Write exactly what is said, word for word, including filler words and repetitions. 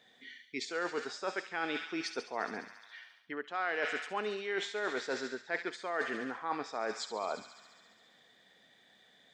He served with the Suffolk County Police Department. He retired after twenty years service as a detective sergeant in the homicide squad.